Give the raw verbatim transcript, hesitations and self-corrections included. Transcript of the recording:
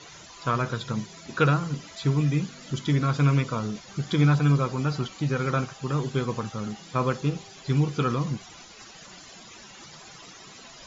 చాలా కష్టం. ఇక్కడ శివుంది సృష్టి వినాశనమే కాదు సృష్టి వినాశనమే కాకుండా సృష్టి జరగడానికి కూడా ఉపయోగపడతాడు. కాబట్టి త్రిమూర్తులలో